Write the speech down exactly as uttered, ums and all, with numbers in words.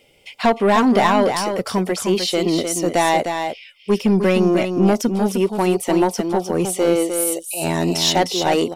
help round, round out, out the conversation, the conversation so that, so that we can bring, we can bring multiple, multiple viewpoints and multiple, multiple voices and, and shed light